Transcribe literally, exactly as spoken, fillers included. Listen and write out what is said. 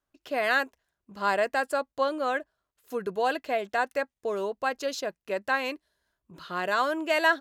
खेळांत भारताचो पंगड फुटबॉल खेळटा तें पळोवपाचे शक्यतायेन भारावन गेलां.